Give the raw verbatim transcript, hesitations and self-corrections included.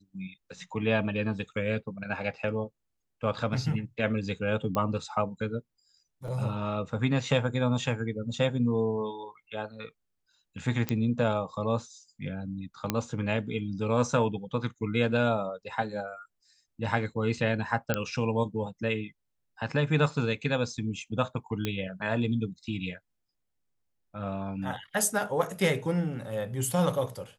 بس الكليه مليانه ذكريات ومليانه حاجات حلوه. تقعد خمس سنين تعمل ذكريات ويبقى عندك اصحاب وكده. اه. آه ففي ناس شايفه كده وناس شايفه كده. انا شايف انه يعني الفكره ان انت خلاص يعني اتخلصت من عبء الدراسه وضغوطات الكليه ده، دي حاجه دي حاجه كويسه يعني. حتى لو الشغل برضه هتلاقي هتلاقي فيه ضغط زي كده، بس مش بضغط الكليه يعني، اقل منه بكتير يعني. آم، حاسس ان وقتي هيكون آه، بيستهلك اكتر.